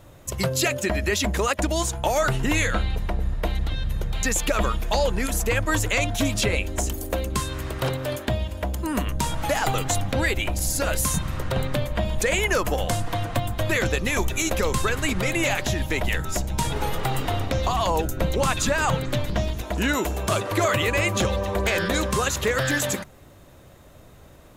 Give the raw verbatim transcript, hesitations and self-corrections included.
Ejected Edition collectibles are here! Discover all new stampers and keychains. Hmm, that looks pretty sustainable. They're the new eco-friendly mini action figures. Uh-oh, watch out! You, a guardian angel, and new plush characters to